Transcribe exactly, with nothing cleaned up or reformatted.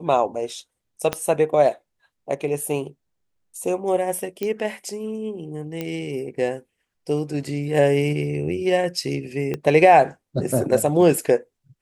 mal, mas só pra você saber qual é. É aquele assim, se eu morasse aqui pertinho, nega, todo dia eu ia te ver. Tá ligado? Esse- nessa música?